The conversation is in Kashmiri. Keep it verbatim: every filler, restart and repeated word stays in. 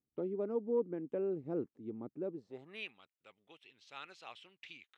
تۄہہِ وَنو بہٕ مینٹل ہیلتھ یہِ مطلب ذہنی مطلب گوٚژھ اِنسانَس آسُن ٹھیٖک